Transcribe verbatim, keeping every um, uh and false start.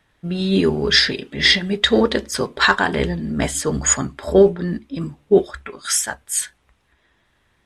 Biochemische Methode zur parallelen Messung von Proben im Hochdurchsatz.